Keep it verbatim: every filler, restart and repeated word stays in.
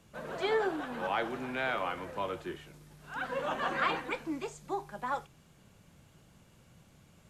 Do? Oh, I wouldn't know. I'm a politician. I've written this book about